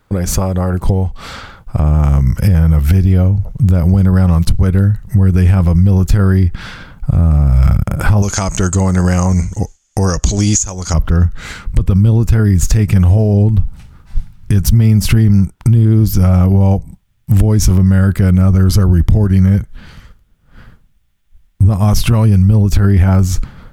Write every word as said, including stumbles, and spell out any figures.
I saw an article um, and a video that went around on Twitter where they have a military uh, helicopter going around, or, or a police helicopter, but the military's taken hold. It's mainstream news. Uh, well, Voice of America and others are reporting it. The Australian military has